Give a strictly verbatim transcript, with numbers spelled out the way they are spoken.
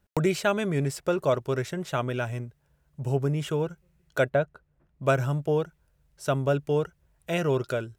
ओडीशा में municipal corporation शामिल आहिनि भोबनीशोर, कटक, बरहमपोर, संबलपोर ऐं रोरकल।